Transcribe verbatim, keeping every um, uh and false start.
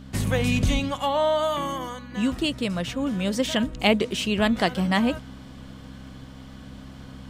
UK के मशहूर musician Ed Sheeran का कहना है